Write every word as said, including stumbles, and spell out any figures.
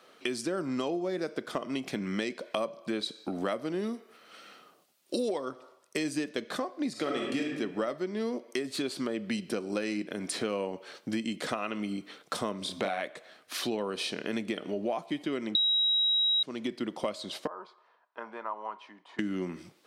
Is there no way that the company can make up this revenue? Or is it the company's going to get the revenue? It just may be delayed until the economy comes back flourishing. And again, we'll walk you through it. And I just want to get through the questions first, and then I want you to